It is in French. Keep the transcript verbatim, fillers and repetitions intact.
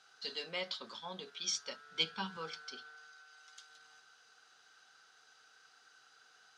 de mettre grande piste, départ volté.